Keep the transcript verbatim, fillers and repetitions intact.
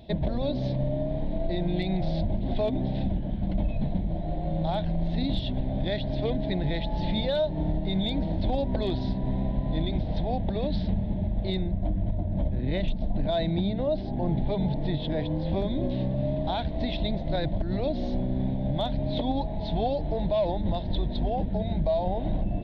plus in links fünf, achtzig, rechts fünf, in rechts vier, in links zwei plus, in links zwei plus, in rechts drei minus und fünfzig rechts fünf, achtzig links drei plus, macht zu zwei um Baum, macht zu zwei um Baum.